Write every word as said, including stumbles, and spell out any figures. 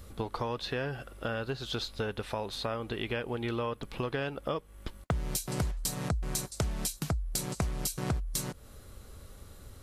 chords here. Uh, this is just the default sound that you get when you load the plugin up.